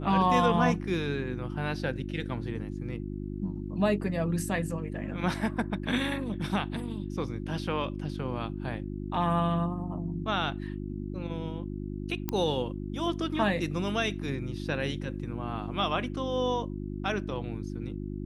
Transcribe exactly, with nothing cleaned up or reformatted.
ある程度マイクの話はできるかもしれないですね。マイクにはうるさいぞみたいな。まあ、そうですね、多少、多少は。はい。ああ。まあ、その、結構、用途によってどのマイクにしたらいいかっていうのは、はい、まあ、割とあるとは思うんですよね。